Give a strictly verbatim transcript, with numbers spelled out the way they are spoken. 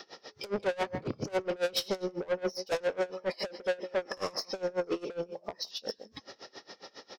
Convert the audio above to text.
Indirect examination, one is generally prohibited from asking a leading question.